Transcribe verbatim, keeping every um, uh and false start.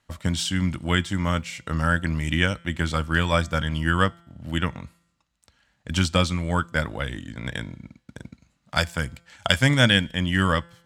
I've consumed way too much American media because I've realized that in Europe, we don't, it just doesn't work that way. And, and, and I think, I think that in, in Europe,